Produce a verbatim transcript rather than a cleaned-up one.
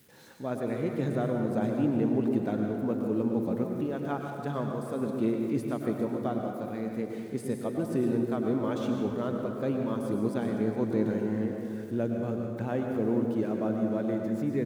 वाज़ेह रहे कि हज़ारों मुजाहिदीन ने मुल्क की दारुल-हुकूमत कोलंबो को रुख किया था, जहां वो सदर के इस्तीफे का मुतालबा कर रहे थे। इससे कबल श्रीलंका में माशी बहरान पर कई माह से मुजाहरे होते रहे हैं। लगभग ढाई करोड़ की आबादी वाले जजीरे